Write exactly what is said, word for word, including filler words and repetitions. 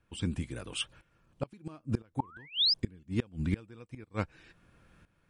centígrados. La firma del acuerdo en el Día Mundial de la Tierra